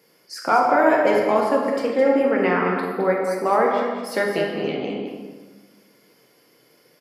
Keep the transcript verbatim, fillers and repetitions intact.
Scarborough is also particularly renowned for its large surfing community.